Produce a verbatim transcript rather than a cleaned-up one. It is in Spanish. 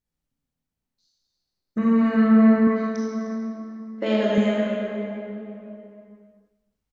Mm, verde.